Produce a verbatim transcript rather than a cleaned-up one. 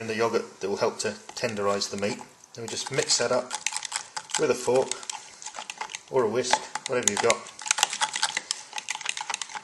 and the yoghurt that will help to tenderise the meat. Then we just mix that up with a fork or a whisk, whatever you've got.